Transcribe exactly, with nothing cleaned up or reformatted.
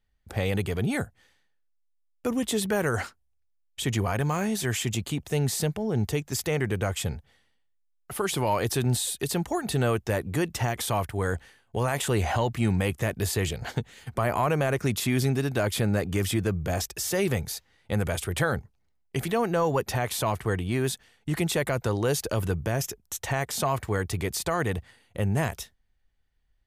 pay in a given year. But which is better? Should you itemize or should you keep things simple and take the standard deduction? First of all, it's it's important to note that good tax software will actually help you make that decision by automatically choosing the deduction that gives you the best savings and the best return. If you don't know what tax software to use, you can check out the list of the best tax software to get started, and that